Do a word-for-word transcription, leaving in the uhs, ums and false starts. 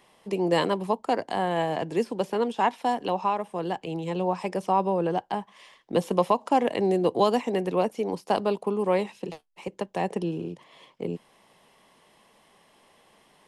الcoding ده أنا بافكّر آآ أدرسه، بس أنا مش عارفة لو هاعرف والّا لأ، يعني هل هو حاجة صعبة والّا لأ؟ بس بافكّر إن د واضح إن دلوقتي المستقبل كلّه رايح في الحتّة بتاعة ال ال